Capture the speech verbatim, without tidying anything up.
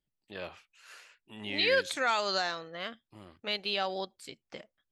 Yeah. News. ニュートラルだよね。うん、メディアウォッチって。